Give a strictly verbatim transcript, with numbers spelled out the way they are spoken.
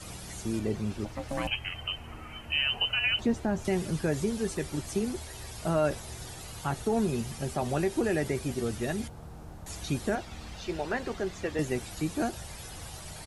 taxiile din jur. Acesta se încălzindu-se puțin, uh, atomii sau moleculele de hidrogen excită și în momentul când se dezexcită,